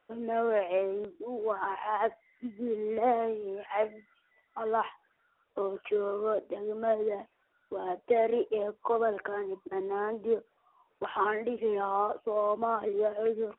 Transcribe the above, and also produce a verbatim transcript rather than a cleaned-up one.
magacaygu waa Cabdilaahi Cabdi Alax oo joogo degmada Waatari ee gobolka Banaadir. Waxaan dhihi lahaa Soomaaliya cudur